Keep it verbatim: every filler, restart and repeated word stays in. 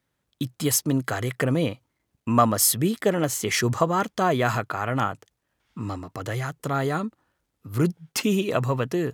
इत्यस्मिन् कार्यक्रमे मम स्वीकरणस्य शुभवार्तायाः कारणात् मम पदयात्रायां वृद्धिः अभवत्।